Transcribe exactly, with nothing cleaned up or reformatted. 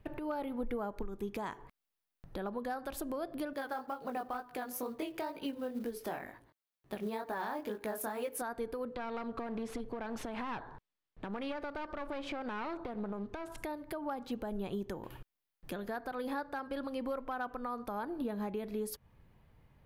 dua ribu dua puluh tiga. Dalam unggahan tersebut, Gilga tampak mendapatkan suntikan imun booster. Ternyata Gilga Said saat itu dalam kondisi kurang sehat, namun ia tetap profesional dan menuntaskan kewajibannya itu. Gilga terlihat tampil menghibur para penonton yang hadir di